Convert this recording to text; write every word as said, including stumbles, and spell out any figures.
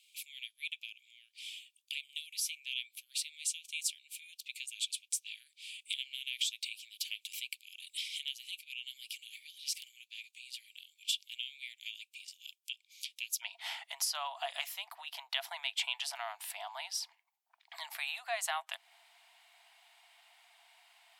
before and I read about it more, I'm noticing that I'm forcing myself to eat certain foods because that's just what's there, and I'm not actually taking the time to think about it. And as I think about it, I'm like, you know, I really just kind of want a bag of bees right now, which I know I'm weird. I like bees a lot, but that's me. And so I, I think we can definitely make changes in our own families. And for you guys out there,